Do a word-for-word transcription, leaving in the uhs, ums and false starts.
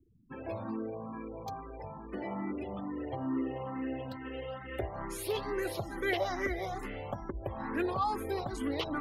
Sing this affair, and all things will